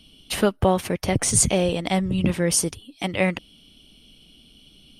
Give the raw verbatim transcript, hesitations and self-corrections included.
football for Texas A and M University and earned